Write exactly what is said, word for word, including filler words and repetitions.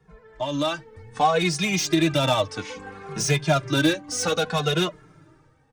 Allah faizli işleri daraltır, zekatları, sadakaları